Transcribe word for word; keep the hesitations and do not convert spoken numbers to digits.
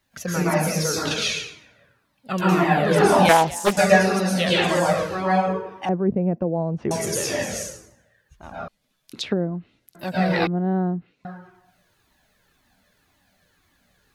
search. Oh my God. Yes. Throw everything at the wall and see what sticks. So. True. Okay, I'm gonna